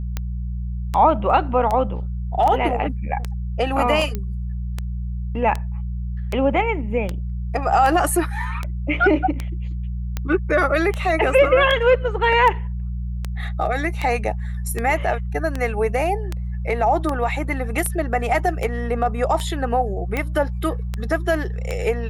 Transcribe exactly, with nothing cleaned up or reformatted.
عضو، اكبر عضو. لا عضو القلب لا. اه الودان. لا، الودان ازاي؟ اه لا صح. بصي هقول لك حاجه افرض اصلا. واحد ودنه صغير. هقول لك حاجه، سمعت قبل كده ان الودان العضو الوحيد اللي في جسم البني ادم اللي ما بيقفش نموه، بيفضل تو... بتفضل ال...